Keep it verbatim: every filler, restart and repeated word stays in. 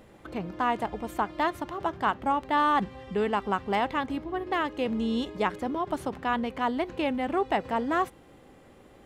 แข็งตายจากอุปสรรคด้านสภาพอากาศรอบด้านโดยหลักๆแล้วทางทีมผู้พัฒนาเกมนี้อยากจะมอบประสบการณ์ในการเล่นเกมในรูปแบบการล่า